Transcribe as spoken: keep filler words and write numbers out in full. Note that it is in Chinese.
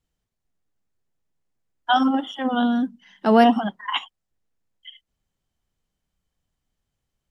哦，是吗？啊，我也很